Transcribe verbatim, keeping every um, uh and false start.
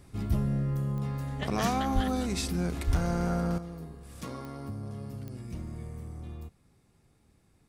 I'll always look out.